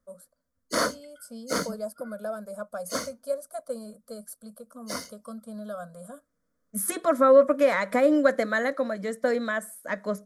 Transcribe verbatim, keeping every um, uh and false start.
Sí, sí, podrías comer la bandeja paisa. ¿Te quieres que te, te explique cómo, qué contiene la bandeja? Sí, por favor, porque acá en Guatemala, como yo estoy más acostumbrada